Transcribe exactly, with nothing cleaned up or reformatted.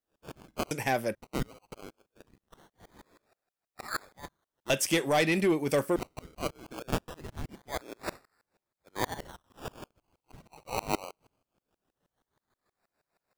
Doesn't have it. Let's get right into it with our first.